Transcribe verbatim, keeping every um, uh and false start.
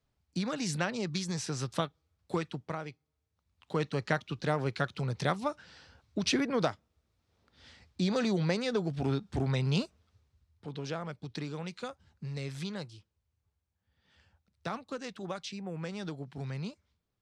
има ли знание бизнеса за това, което прави, което е както трябва и както не трябва? Очевидно да. Има ли умение да го промени? Продължаваме по триъгълника. Не винаги. Там, където обаче има умение да го промени,